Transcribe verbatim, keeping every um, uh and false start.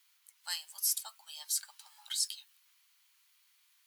Województwo kujawsko-pomorskie.